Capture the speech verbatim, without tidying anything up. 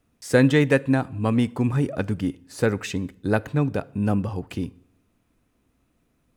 ꯁꯟꯖꯢ ꯗꯠꯅ ꯃꯃꯤ ꯀꯨꯝꯍꯩ ꯑꯗꯨꯒꯤ ꯁꯔꯨꯛꯁꯤꯡ ꯂꯈꯅꯧꯗ ꯅꯝꯕ ꯍꯧꯈꯤ꯫